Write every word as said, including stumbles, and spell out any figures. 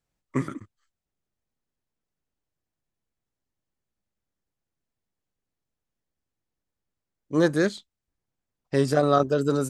Nedir? Heyecanlandırdınız